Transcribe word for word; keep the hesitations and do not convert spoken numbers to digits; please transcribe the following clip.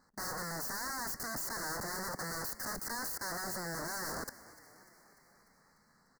It is always considered one of the most complete cities in the world.